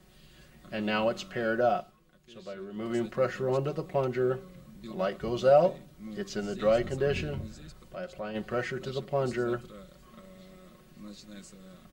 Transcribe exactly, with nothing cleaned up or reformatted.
and now it's paired up. So by removing pressure onto the plunger, the light goes out, it's in the dry condition. By applying pressure to the plunger,